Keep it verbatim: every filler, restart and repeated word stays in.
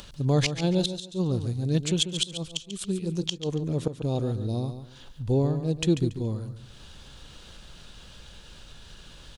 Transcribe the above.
The Marchioness is still living, and interests herself chiefly in the children of her daughter-in-law, born and to be born.